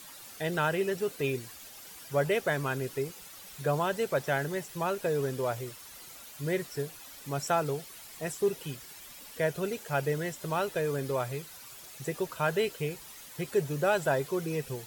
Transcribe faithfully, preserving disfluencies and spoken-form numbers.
ऐं नारेल जो तेल वॾे पैमाने ते गंवा जे पचाइण में इस्तेमाल कयो वेंदो आहे। मिर्च, मसालो ऐं सुर्की कैथोलिक खाधे में इस्तेमाल कयो वेंदो आहे, जेको खाधे खे हिकु जुदा ज़ाइको ॾिए थो।